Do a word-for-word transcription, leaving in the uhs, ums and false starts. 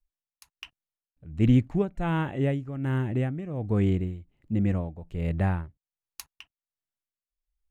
Three quarter ya igana rĩa mĩrongo ĩrĩ nĩ mĩrongo kenda.